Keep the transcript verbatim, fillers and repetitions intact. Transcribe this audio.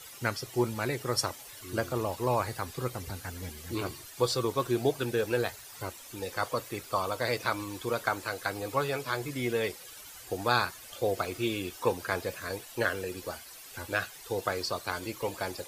นามสกุลหมายเลขโทรศัพท์แล้วก็หลอกล่อให้ทำธุรกรรมทางการเงินนะครับบทสรุปก็คือมุกเดิมๆนั่นแหละครับนะครับก็ติดต่อแล้วก็ให้ทำธุรกรรมทางการเงินเพราะฉะนั้นทางที่ดีเลยผมว่าโทรไปที่กรมการจัดหางานเลยดีกว่านะโทรไปสอบถามที่กรมการจัด